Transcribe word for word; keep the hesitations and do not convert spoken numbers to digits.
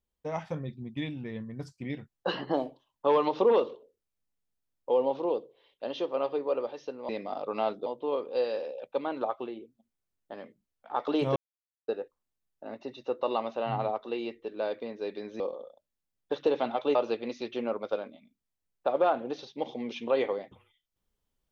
ده احسن من من الجيل اللي من الناس الكبيره. هو المفروض هو المفروض يعني شوف انا اخوي ولا بحس انه مع رونالدو موضوع آه كمان العقليه، يعني عقليه اه. تختلف. يعني تيجي تطلع مثلا على مم. عقليه اللاعبين زي بنزيما تختلف عن عقليه زي فينيسيوس جونيور مثلا، يعني تعبان فينيسيوس مخه مش مريحه يعني.